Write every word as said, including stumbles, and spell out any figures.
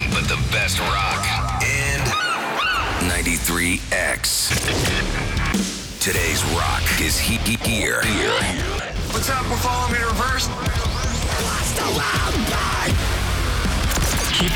But the best rock and ninety-three X. Today's rock is he- he- here. here. What's up? We'll follow me to reverse. Keep